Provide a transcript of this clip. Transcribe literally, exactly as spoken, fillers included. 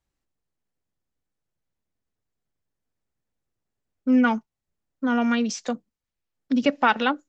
No, non l'ho mai visto. Di che parla?